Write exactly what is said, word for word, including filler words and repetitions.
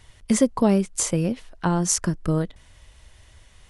Is it quite safe? asked Cuthbert.